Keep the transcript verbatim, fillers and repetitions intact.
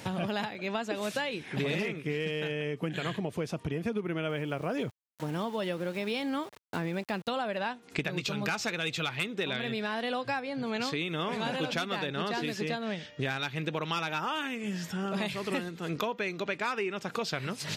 Hola, ¿qué pasa? ¿Cómo estáis? Bien, que... cuéntanos cómo fue esa experiencia, tu primera vez en la radio. Bueno, pues yo creo que bien, ¿no? A mí me encantó, la verdad. ¿Qué te han dicho en casa? ¿Qué te ha dicho la gente? Hombre, la... mi madre loca viéndome, ¿no? Sí, ¿no? Escuchándote, ¿no? Escuchando, sí, sí. Escuchándome. Ya la gente por Málaga, ay, está nosotros en COPE, en COPE Cádiz, ¿no? Estas cosas, ¿no?